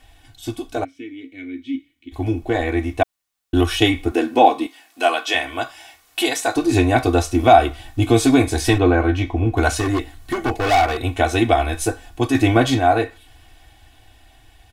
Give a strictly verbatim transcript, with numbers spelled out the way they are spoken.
Su tutta la serie R G, che comunque ha ereditato lo shape del body dalla Gem, che è stato disegnato da Steve Vai. Di conseguenza, essendo la R G comunque la serie più popolare in casa Ibanez, potete immaginare